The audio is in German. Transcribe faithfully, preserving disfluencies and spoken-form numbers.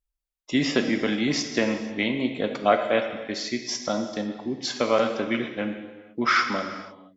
Dieser überließ den wenig ertragreichen Besitz dann dem Gutsverwalter Wilhelm Buschmann.